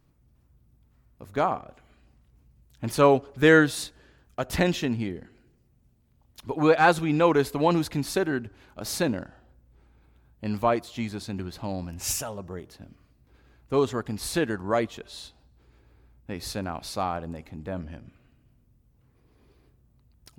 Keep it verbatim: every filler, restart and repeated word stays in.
of God. And so there's a tension here. But as we notice, the one who's considered a sinner invites Jesus into his home and celebrates him. Those who are considered righteous, they sin outside and they condemn him.